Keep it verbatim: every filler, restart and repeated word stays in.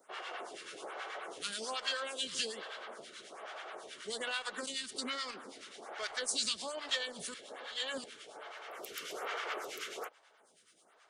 I love your energy. We're going to have a good afternoon, but this is a home game for you.